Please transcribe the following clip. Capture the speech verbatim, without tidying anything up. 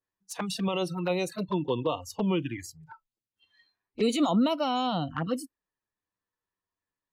삼십만 원 상당의 상품권과 선물 드리겠습니다. 요즘 엄마가 아버지